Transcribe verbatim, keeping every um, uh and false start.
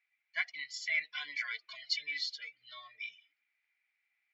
That insane android continues to ignore me.